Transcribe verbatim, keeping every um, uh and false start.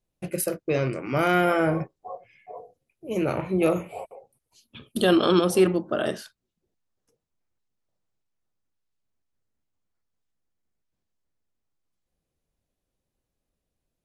hay que estar cuidando más. Y no, yo, yo no, no sirvo para eso.